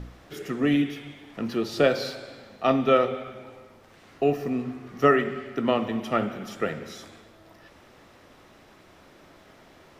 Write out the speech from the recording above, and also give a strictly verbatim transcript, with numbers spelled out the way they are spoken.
To read and to assess under often very demanding time constraints.